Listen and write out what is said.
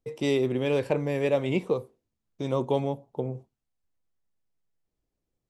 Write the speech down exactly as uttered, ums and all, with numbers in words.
que primero dejarme ver a mis hijos. Si no, ¿cómo? ¿Cómo?